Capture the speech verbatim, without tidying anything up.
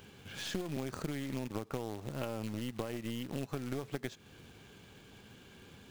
so mooi groei en ontwikkel um, hier by die ongelooflike